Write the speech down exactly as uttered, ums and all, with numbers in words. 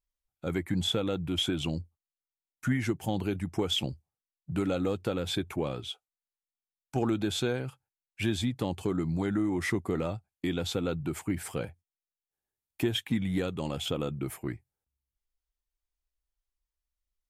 avec une salade de saison, puis je prendrai du poisson, de la lotte à la sétoise. Pour le dessert, j'hésite entre le moelleux au chocolat et la salade de fruits frais. Qu'est-ce qu'il y a dans la salade de fruits ?